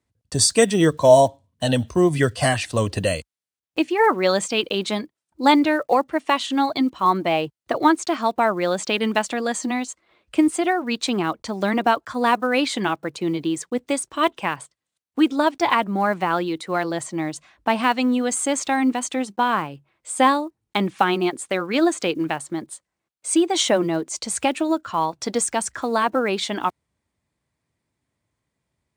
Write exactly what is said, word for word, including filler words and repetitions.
to schedule your call and improve your cash flow today. If you're a real estate agent, lender, or professional in Palm Bay that wants to help our real estate investor listeners, consider reaching out to learn about collaboration opportunities with this podcast. We'd love to add more value to our listeners by having you assist our investors buy, sell, and finance their real estate investments. See the show notes to schedule a call to discuss collaboration opportunities.